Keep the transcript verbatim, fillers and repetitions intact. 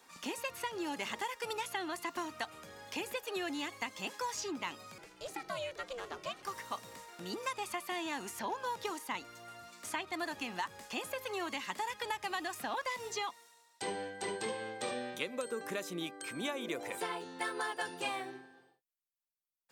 建設産業で働く皆さんをサポート。建設業に合った健康診断、いざという時の土建国保、みんなで支え合う総合共済。埼玉土建は建設業で働く仲間の相談所。現場と暮らしに組合力、埼玉土建。